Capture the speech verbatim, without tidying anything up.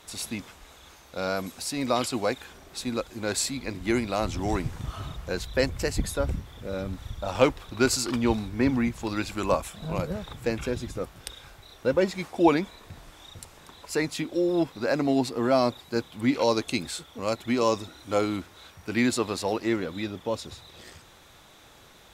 to sleep, um, seeing lions awake, seeing, you know, seeing and hearing lions roaring. It's fantastic stuff. Um, I hope this is in your memory for the rest of your life. Oh, right, yeah. Fantastic stuff. They're basically calling, saying to all the animals around that we are the kings, right? We are the, you know, the leaders of this whole area. We are the bosses.